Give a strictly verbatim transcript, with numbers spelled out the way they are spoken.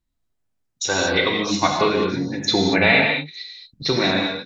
Giờ thì ông hỏi tôi chùm rồi đấy. Nói chung là